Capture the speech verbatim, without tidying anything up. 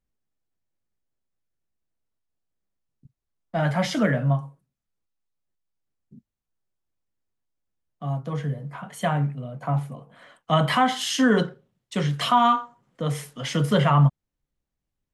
呃，他是个人吗？啊，都是人。他下雨了，他死了。呃，他是就是他的死是自杀吗？